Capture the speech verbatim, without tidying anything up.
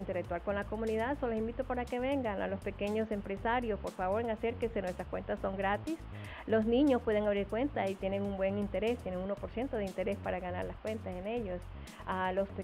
interactuar con la comunidad. So les invito para que vengan. A los pequeños empresarios, por favor, acérquense, nuestras cuentas son gratis. Los niños pueden abrir cuentas y tienen un buen interés, tienen uno por ciento de interés para ganar las cuentas en ellos. A los